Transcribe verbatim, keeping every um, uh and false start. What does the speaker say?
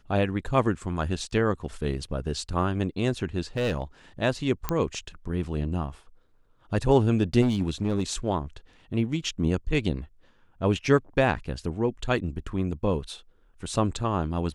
I had recovered from my hysterical phase by this time and answered his hail as he approached, bravely enough. I told him the dinghy was nearly swamped, and he reached me a piggin. I was jerked back as the rope tightened between the boats. For some time I was